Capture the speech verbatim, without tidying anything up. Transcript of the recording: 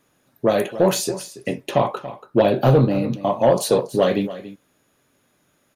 ride horses and talk, while other men are also riding